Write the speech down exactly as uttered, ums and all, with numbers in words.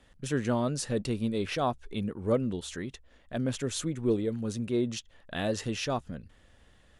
Mister Johns had taken a shop in Rundle Street, and Mister Sweetwilliam was engaged as his shopman.